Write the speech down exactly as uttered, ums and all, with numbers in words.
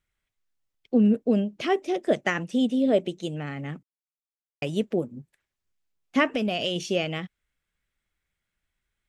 อุ่นอุ่นถ้าถ้าเกิดตามที่ที่เคยไปกินมานะแต่ญี่ปุ่น ถ้าเป็นในเอเชียนะ